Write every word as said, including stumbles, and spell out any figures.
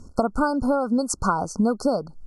Got a prime pair of mince pies, no kid.